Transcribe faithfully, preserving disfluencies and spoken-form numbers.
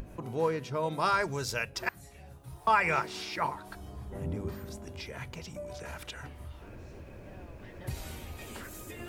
voyage home, I was attacked by a shark. I knew it was the jacket he was after.